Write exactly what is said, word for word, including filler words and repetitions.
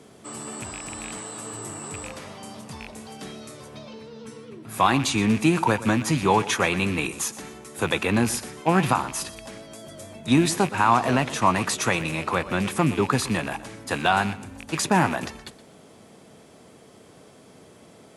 Fine-tune the equipment to your training needs, for beginners or advanced. Use the power electronics training equipment from Lucas Nunne to learn, experiment,